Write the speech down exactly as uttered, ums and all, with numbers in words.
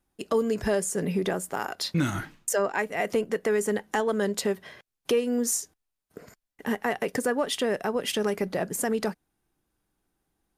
the only person who does that. No. So I, I think that there is an element of games. I because I, I watched a I watched a like a, a semi doc